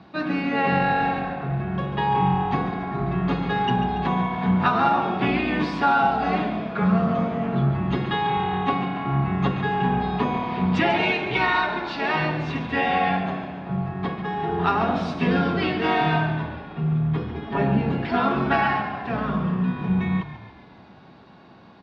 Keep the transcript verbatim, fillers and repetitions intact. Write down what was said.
I'll be your solid ground. Take every chance you dare. I'll still be there when you come back down.